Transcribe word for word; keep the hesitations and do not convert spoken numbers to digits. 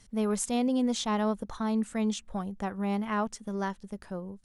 They were standing in the shadow of the pine-fringed point that ran out to the left of the cove.